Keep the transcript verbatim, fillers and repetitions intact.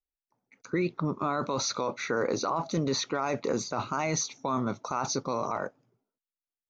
Greek marble sculpture is often described as the highest form of classical art.